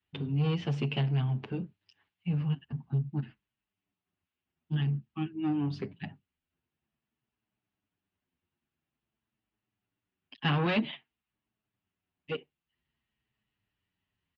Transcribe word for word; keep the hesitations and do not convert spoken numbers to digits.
Donné, ça s'est calmé un peu et voilà quoi, ouais. Ouais, ouais, non, non, c'est clair. Ah ouais? Et